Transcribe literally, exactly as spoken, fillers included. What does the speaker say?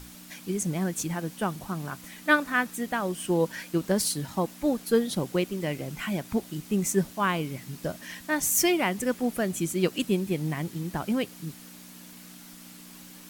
有些什么样的其他的状况啦，让他知道说有的时候不遵守规定的人他也不一定是坏人的。那虽然这个部分其实有一点点难引导，因为你